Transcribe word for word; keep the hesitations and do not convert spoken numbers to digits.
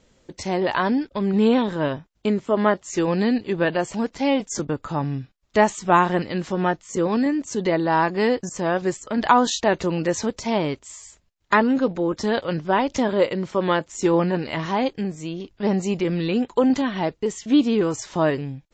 Hotel an, um nähere Informationen über das Hotel zu bekommen. Das waren Informationen zu der Lage, Service und Ausstattung des Hotels. Angebote und weitere Informationen erhalten Sie, wenn Sie dem Link unterhalb des Videos folgen.